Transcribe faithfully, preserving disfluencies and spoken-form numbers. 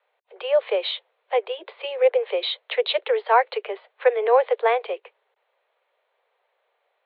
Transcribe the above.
Dealfish, a deep-sea ribbonfish, Trachipterus arcticus, from the North Atlantic.